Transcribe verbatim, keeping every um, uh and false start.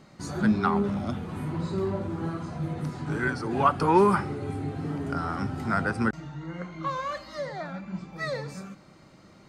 It's phenomenal. There's a Watto. Um, no, that's my. Oh yeah, this